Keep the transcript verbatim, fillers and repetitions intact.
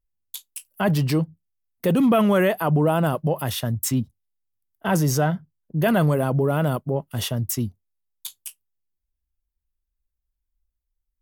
Ajụjụ: Kedu mba nwere agbụrụ a na-akpọ Ashanti? Azịza: Ghana nwere agbụrụ a na-akpọ Ashanti.